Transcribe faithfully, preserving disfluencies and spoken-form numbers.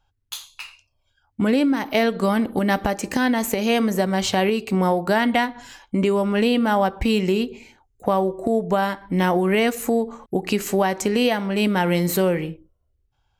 Mlima Elgon unapatikana sehemu za mashariki mwa Uganda, ndio mlima wa pili kwa ukubwa na urefu ukifuatilia mlima Rwenzori.